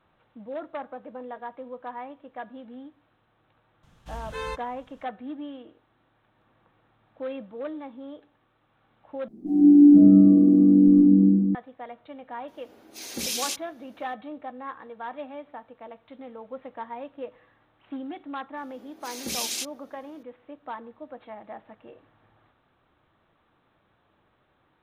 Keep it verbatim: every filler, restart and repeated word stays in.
Board पर प्रतिबंध लगाते हुए कहा है कि कभी भी आ, कहा है कि कभी भी कोई बोल नहीं खोद। साथ ही कलेक्टर ने कहा है कि वाटर रिचार्जिंग करना अनिवार्य है। साथ ही कलेक्टर ने लोगों से कहा है कि सीमित मात्रा में ही पानी का उपयोग करें जिससे पानी को बचाया जा सके।